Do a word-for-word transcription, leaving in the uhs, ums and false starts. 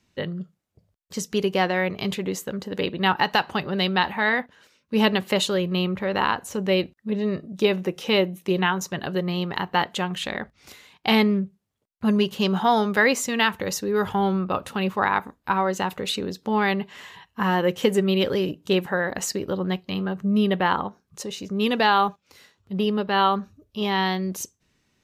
and just be together and introduce them to the baby. Now, at that point when they met her, we hadn't officially named her that. So they we didn't give the kids the announcement of the name at that juncture. And when we came home very soon after, so we were home about twenty-four hours after she was born, uh, the kids immediately gave her a sweet little nickname of Nina Bell. So she's Nina Bell, Nadima Bell. And